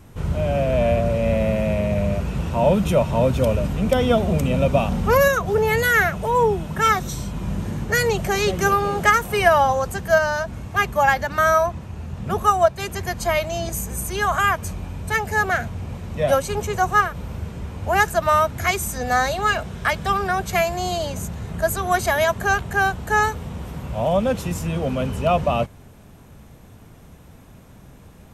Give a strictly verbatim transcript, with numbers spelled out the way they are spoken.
呃，好久好久了，应该有五年了吧？嗯，五年啦！哦 ，gosh， 那你可以跟 Garfield 我这个外国来的猫，如果我对这个 Chinese C O Art 篆刻嘛 yeah. 有兴趣的话，我要怎么开始呢？因为 I don't know Chinese， 可是我想要刻刻刻。哦，那其实我们只要把